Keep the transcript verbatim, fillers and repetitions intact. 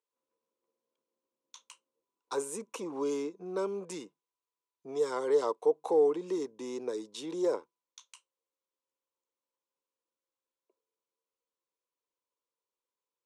Azikiwe Nnamdi ni ààrẹ àkọ́kọ́ orílẹ̀-èdè Nàìjíríà.